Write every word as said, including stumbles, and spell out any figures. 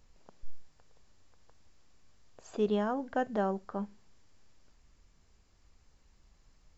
сериал гадалка